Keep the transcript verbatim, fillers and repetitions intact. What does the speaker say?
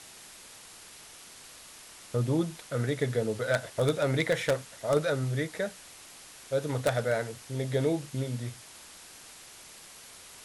حدود أمريكا الجنوبية، حدود أمريكا الشم حدود أمريكا الولايات المتحدة يعني من الجنوب مين دي؟